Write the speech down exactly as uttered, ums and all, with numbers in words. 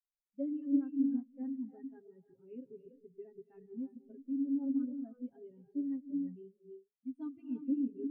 dan yang mengakibatkan hambatan laju air untuk segera ditangani seperti menormalisasi aliran sungai Cimahi. Di samping itu,